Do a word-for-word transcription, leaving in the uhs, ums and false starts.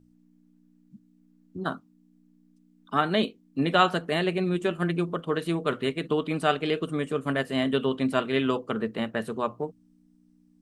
ना। हाँ नहीं, निकाल सकते हैं, लेकिन म्यूचुअल फंड के ऊपर थोड़ी सी वो करती है कि दो तीन साल के लिए कुछ म्यूचुअल फंड ऐसे हैं जो दो तीन साल के लिए लॉक कर देते हैं पैसे को आपको।